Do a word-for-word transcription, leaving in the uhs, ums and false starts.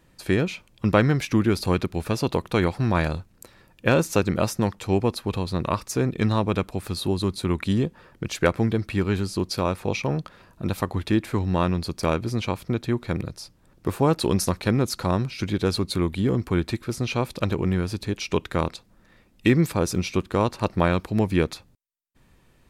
Feersch und bei mir im Studio ist heute Professor Doktor Jochen Meierl. Er ist seit dem ersten Oktober zweitausendachtzehn Inhaber der Professur Soziologie mit Schwerpunkt Empirische Sozialforschung an der Fakultät für Human- und Sozialwissenschaften der T U Chemnitz. Bevor er zu uns nach Chemnitz kam, studierte er Soziologie und Politikwissenschaft an der Universität Stuttgart. Ebenfalls in Stuttgart hat Meierl promoviert.